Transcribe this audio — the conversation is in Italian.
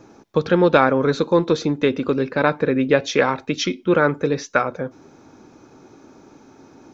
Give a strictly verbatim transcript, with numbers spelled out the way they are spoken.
Potremmo dare un resoconto sintetico del carattere dei ghiacci artici durante l'estate.